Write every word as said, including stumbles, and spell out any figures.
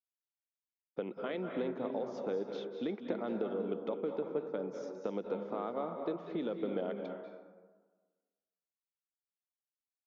Wenn ein Blinker ausfällt, blinkt der andere mit doppelter Frequenz, damit der Fahrer den Fehler bemerkt.